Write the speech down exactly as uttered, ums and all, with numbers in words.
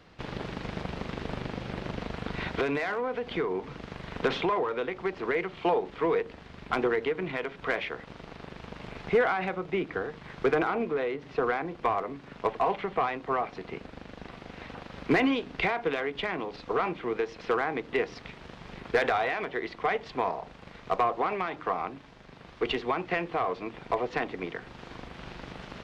The narrower the tube, the slower the liquid's rate of flow through it under a given head of pressure. Here I have a beaker with an unglazed ceramic bottom of ultrafine porosity. Many capillary channels run through this ceramic disc. Their diameter is quite small, about one micron, which is one ten thousandth of a centimeter.